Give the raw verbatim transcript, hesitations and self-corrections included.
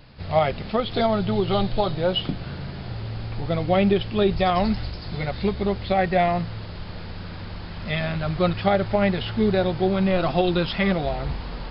Alright, the first thing I'm going to do is unplug this. We're going to wind this blade down. We're going to flip it upside down. And I'm going to try to find a screw that'll go in there to hold this handle on.